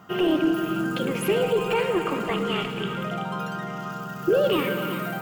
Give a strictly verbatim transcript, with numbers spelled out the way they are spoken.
Ten, que nos ha evitado acompañarte. Mira,